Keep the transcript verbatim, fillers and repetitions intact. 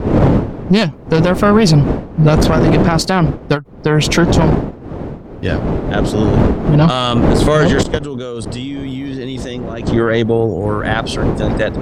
Yeah, they're there for a reason. That's why they get passed down. They're, there's truth to them. Yeah, absolutely. You know, um, as far as your schedule goes, do you use anything like Your Able or apps or anything like that to